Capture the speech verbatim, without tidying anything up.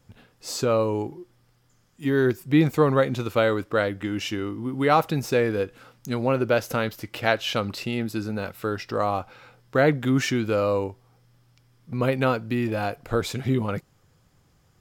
So you're being thrown right into the fire with Brad Gushue. We often say that, you know, one of the best times to catch some teams is in that first draw. Brad Gushue, though, might not be that person who you want to.